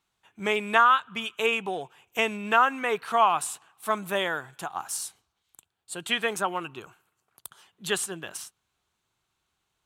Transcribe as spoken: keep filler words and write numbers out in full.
may not be able, and none may cross from there to us. So two things I want to do, just in this.